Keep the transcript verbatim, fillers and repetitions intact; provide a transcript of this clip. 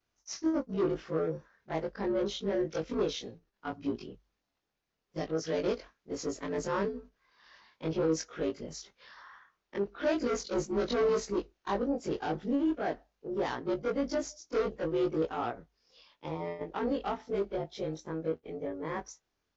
too beautiful by the conventional definition of beauty. That was Reddit. This is Amazon. And here is Craigslist. And Craigslist is notoriously, I wouldn't say ugly, but yeah, they, they just stayed the way they are. And only off late they have changed some bit in their maps.